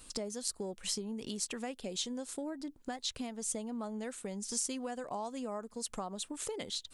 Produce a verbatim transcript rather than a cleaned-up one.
days of school preceding the Easter vacation, the four did much canvassing among their friends to see whether all the articles promised were finished.